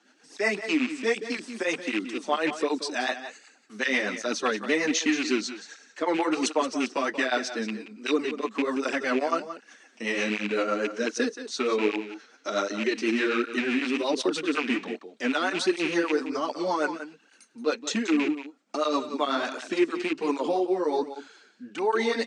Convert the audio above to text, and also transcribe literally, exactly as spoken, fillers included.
Thank you, thank you, thank you to fine folks at Vans. That's right, Vans Shoes is coming aboard as a sponsor of this podcast, and they let me book whoever the heck I want, and uh, that's it. So uh, you get to hear interviews with all sorts of different people. And I'm sitting here with not one, but two of my favorite people in the whole world, Dorian